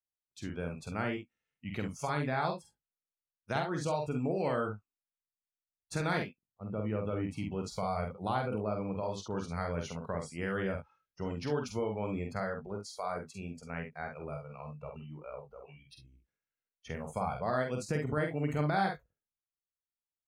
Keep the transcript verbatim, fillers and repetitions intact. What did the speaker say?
to them tonight. You can find out that result and more tonight on W L W T Blitz five, live at eleven with all the scores and highlights from across the area. Join George Vogel and the entire Blitz five team tonight at eleven on W L W T Channel five. All right, let's take a break. When we come back,